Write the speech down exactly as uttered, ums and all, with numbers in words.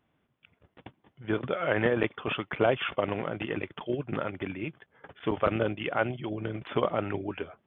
Wird eine elektrische Gleichspannung an die Elektroden angelegt, so wandern die Anionen zur Anode.